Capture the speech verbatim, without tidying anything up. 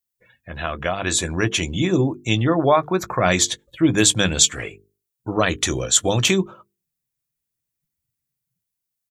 and how God is enriching you in your walk with Christ through this ministry. Write to us, won't you?